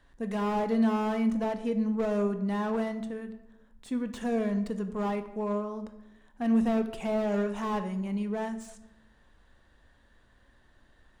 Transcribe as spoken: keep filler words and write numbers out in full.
The guide and I into that hidden road now entered, to return to the bright world, and without care of having any rest.